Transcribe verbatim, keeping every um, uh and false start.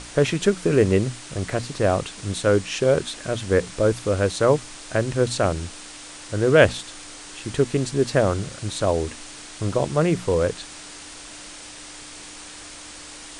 So she took the linen and cut it out, and sewed shirts out of it, both for herself and her son, and the rest she took into the town and sold, and got money for it.